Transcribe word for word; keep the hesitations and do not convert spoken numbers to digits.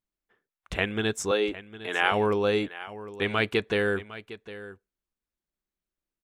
ten minutes late, ten minutes an hour late. An hour late. They might get there. They might get there